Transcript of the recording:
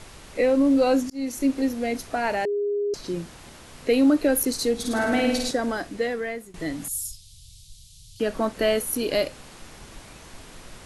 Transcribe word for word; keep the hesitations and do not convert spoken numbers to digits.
Eu não gosto de simplesmente parar de assistir. Tem uma que eu assisti ultimamente que chama The Residence, que acontece... É,